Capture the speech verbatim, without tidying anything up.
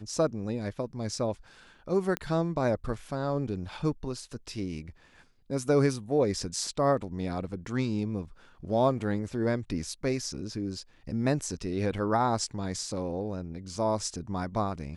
and suddenly I felt myself overcome by a profound and hopeless fatigue, as though his voice had startled me out of a dream of wandering through empty spaces whose immensity had harassed my soul and exhausted my body.